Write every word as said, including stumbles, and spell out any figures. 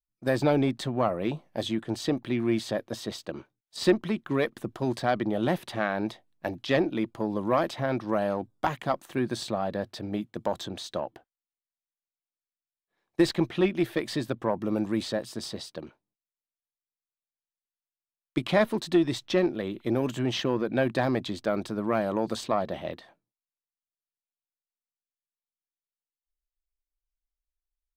There's no need to worry, as you can simply reset the system. Simply grip the pull tab in your left hand and gently pull the right-hand rail back up through the slider to meet the bottom stop. This completely fixes the problem and resets the system. Be careful to do this gently in order to ensure that no damage is done to the rail or the slider head.